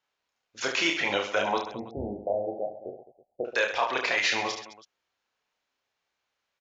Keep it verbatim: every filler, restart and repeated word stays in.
The keeping of them was continued by Augustus, but their publication was